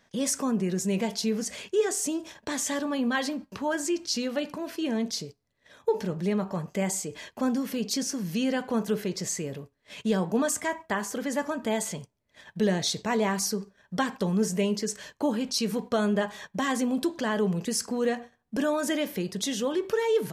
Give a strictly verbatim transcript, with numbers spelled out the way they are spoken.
esconder os negativos e, assim, passar uma imagem positiva e confiante. O problema acontece quando o feitiço vira contra o feiticeiro. E algumas catástrofes acontecem. Blush palhaço, batom nos dentes, corretivo panda, base muito clara ou muito escura, bronzer efeito tijolo e por aí